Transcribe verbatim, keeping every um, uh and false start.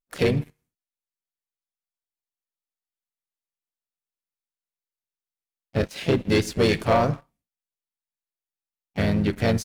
King. Let's hit this vehicle, and you can